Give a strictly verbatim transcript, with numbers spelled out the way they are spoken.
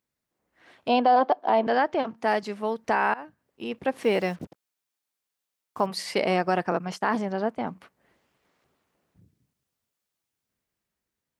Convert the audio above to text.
E ainda dá, ainda dá tempo, tá? De voltar e ir pra feira. Como se, é, agora acaba mais tarde, ainda dá tempo.